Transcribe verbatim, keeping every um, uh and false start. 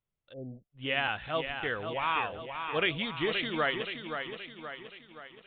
And yeah, healthcare. Yeah, wow. Healthcare. Wow. What a huge wow. issue, right? Issue, right? Issue, right? Issue, right?